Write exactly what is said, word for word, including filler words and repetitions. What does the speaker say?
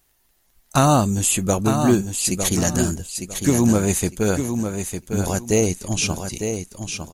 Ah, monsieur Barbe-Bleue, s'écrie la dinde, que vous m'avez fait peur, que vous m'avez fait peur. Mon ratet est enchanté.